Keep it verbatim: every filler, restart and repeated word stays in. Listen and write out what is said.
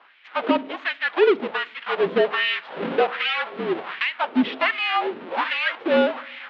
Kommt ist das natürlich ein bisschen alles so weit. Doch einfach die Stimmung, die Leute,